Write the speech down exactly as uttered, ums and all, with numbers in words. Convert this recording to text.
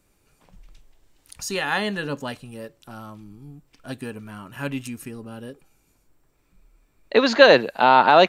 So yeah, I ended up liking it um, a good amount. How did you feel about it? It was good. Uh, I like